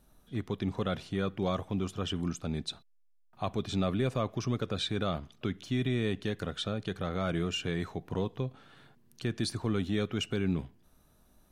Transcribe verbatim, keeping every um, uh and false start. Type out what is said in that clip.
υπό την χωραρχία του άρχοντος Θρασιβούλου Στανίτσα. Από τη συναυλία θα ακούσουμε κατά σειρά το «Κύριε και έκραξα και κραγάριο» σε ήχο πρώτο και τη στιχολογία του Εσπερινού.